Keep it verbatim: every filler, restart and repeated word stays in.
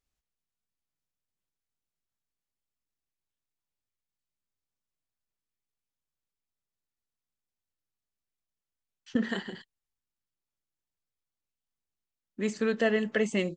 Disfrutar el presente.